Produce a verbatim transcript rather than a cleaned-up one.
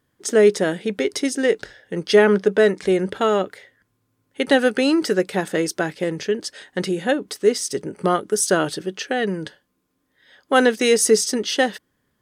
Later, he bit his lip and jammed the Bentley in park. He'd never been to the cafe's back entrance, and he hoped this didn't mark the start of a trend. One of the assistant chefs